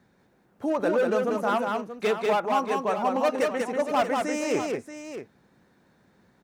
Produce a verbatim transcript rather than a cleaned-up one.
พูดแต่เรื่องเดิมซ้ำๆเก็บกวาดห้องเก็บกวาดห้องมันก็เก็บไปสิก็กวาดไปสิ